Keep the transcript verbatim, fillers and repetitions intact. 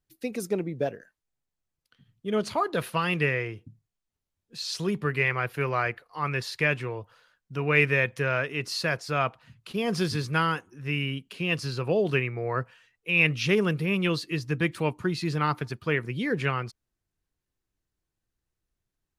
think is going to be better? You know, it's hard to find a sleeper game, I feel like, on this schedule, the way that uh, it sets up. Kansas is not the Kansas of old anymore, and Jalen Daniels is the Big twelve preseason offensive player of the year, John.